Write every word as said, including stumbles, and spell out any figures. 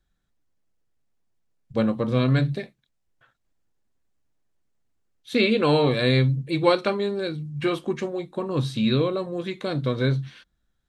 Bueno, personalmente, sí, no, eh, igual también es- yo escucho muy conocido la música, entonces